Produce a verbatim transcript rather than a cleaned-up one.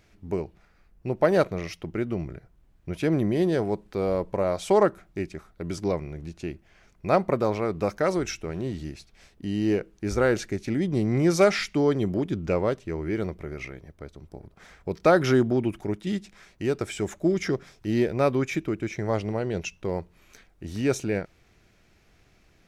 был. Ну, понятно же, что придумали. Но, тем не менее, вот э, про сорок этих обезглавленных детей нам продолжают доказывать, что они есть. И израильское телевидение ни за что не будет давать, я уверен, опровержение по этому поводу. Вот так же и будут крутить, и это все в кучу. И надо учитывать очень важный момент, что если